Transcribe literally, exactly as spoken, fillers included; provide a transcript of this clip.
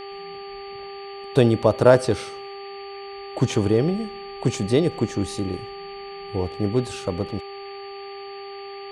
то не потратишь кучу времени, кучу денег, кучу усилий. Вот, не будешь об этом